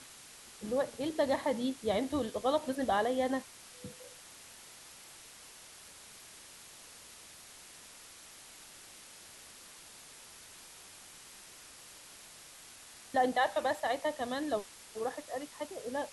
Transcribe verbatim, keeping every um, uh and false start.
اللي هو ايه البجاحه دي؟ يعني انتوا الغلط لازم يبقى عليا انا؟ لا انت عارفه بقى ساعتها كمان لو راحت قالت حاجه، لا